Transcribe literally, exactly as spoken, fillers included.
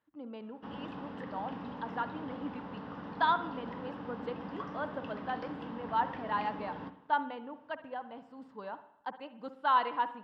ਨੇ ਮੈਨੂੰ ਇਸ ਨੂੰ ਚੁਣਾਉਣ ਦੀ ਆਜ਼ਾਦੀ ਨਹੀਂ ਦਿੱਤੀ ਤਾਂ ਵੀ ਮੈਨੂੰ ਇਸ ਪ੍ਰੋਜੈਕਟ ਦੀ ਅਸਫਲਤਾ ਲਈ ਜ਼ਿੰਮੇਵਾਰ ਠਹਿਰਾਇਆ ਗਿਆ ਤਾਂ ਮੈਨੂੰ ਘਟੀਆ ਮਹਿਸੂਸ ਹੋਇਆ ਅਤੇ ਗੁੱਸਾ ਆ ਰਿਹਾ ਸੀ।